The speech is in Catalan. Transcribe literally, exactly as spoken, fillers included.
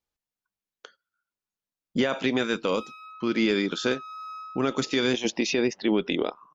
Hi ha, primer de tot, podria dir-se, una qüestió de justícia distributiva.